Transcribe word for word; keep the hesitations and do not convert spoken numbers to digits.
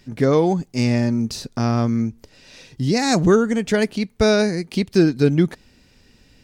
go. And um, yeah, we're going to try to keep uh, keep the, the new